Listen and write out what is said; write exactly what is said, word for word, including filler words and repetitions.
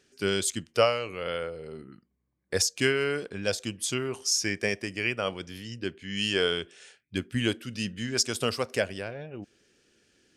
Heu, sculpteur, heu, est-ce que la sculpture s'est intégrée dans votre vie depuis, heu, depuis le tout début? Est-ce que c'est un choix de carrière ou